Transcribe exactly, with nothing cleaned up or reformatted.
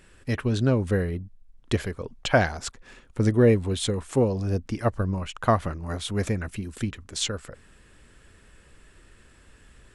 It was no very difficult task, for the grave was so full that the uppermost coffin was within a few feet of the surface.